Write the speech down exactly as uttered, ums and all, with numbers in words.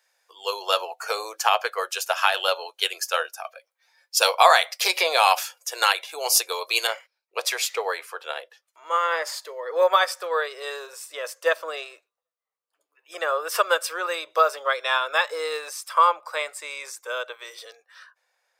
low-level code topic or just a high-level getting started topic. So, all right, kicking off tonight, who wants to go? Abina, what's your story for tonight? My story? Well, my story is, yes, definitely, you know, there's something that's really buzzing right now, and that is Tom Clancy's The Division.